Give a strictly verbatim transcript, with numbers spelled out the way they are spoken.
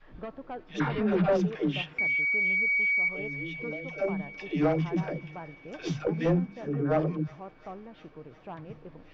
গতকাল দিকে মেহেরপুর শহরের কেশবপাড়ার একটি ভাড়া বাড়িতে অভিযান চালিয়ে ঘর তল্লাশি করে ত্রাণের এবং